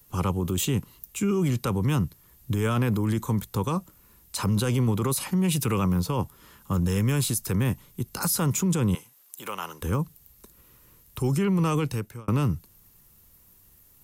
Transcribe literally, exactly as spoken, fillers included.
바라보듯이 쭉 읽다 보면 뇌 안의 논리 컴퓨터가 잠자기 모드로 살며시 들어가면서 내면 시스템에 이 따스한 충전이 일어나는데요. 독일 문학을 대표하는